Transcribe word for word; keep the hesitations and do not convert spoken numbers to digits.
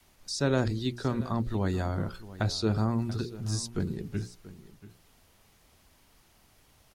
Salariés comme employeurs, à se rendre disponibles.